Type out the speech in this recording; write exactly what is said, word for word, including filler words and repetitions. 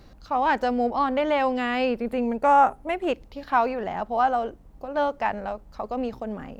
เขาอาจจะ move on ได้เร็วไงจริงๆมันก็ไม่ผิดที่เขาอยู่แล้วเพราะว่าเราก็เลิกกันแล้วเขาก็มีคนใหม่